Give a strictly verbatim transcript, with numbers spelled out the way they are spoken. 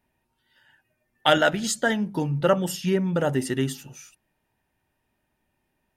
A la vista encontramos siembra de cerezos.